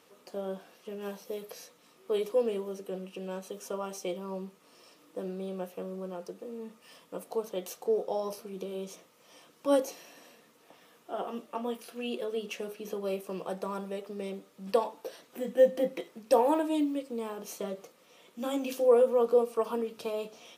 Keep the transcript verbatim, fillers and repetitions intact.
to gymnastics. Well, he told me he wasn't going to gymnastics, so I stayed home. Then me and my family went out to dinner. And of course, I had school all three days. But uh, I'm I'm like three elite trophies away from a Donovan Man, Don, the, the, the, Donovan McNabb set, ninety-four overall, going for one hundred K.